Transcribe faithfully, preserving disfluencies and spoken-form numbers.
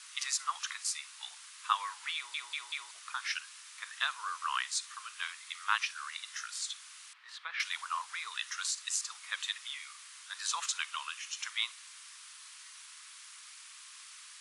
It is not conceivable how a real, real, real passion can ever arise from a known imaginary interest, especially when our real interest is still kept in view and is often acknowledged to be